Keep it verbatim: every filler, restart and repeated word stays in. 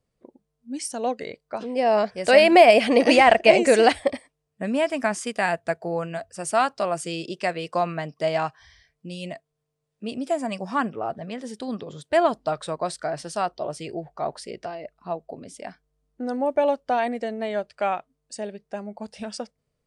missä logiikka? Joo, ja toi sen... ei mene ihan niinku järkeen kyllä. No mietin kanssa sitä, että kun sä saat tollaisia ikäviä kommentteja, niin mi- miten sä niinku handlaat ne? Miltä se tuntuu susta? Pelottaako sua koskaan, jos sä saat tollaisia uhkauksia tai haukkumisia? No mua pelottaa eniten ne, jotka selvittää mun kotiosoitteen.